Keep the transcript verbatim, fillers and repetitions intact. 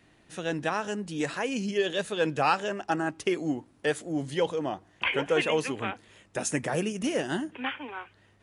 Referendarin, die High-Heel-Referendarin an der T U, F U, wie auch immer. Könnt ihr euch aussuchen. Super. Das ist eine geile Idee, äh? Machen wir.